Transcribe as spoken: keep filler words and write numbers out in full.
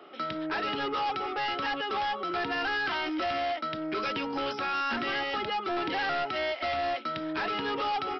Alina bobu mbenga de bobu menarande. Duga jukusane. Kuja munde. Alina bobu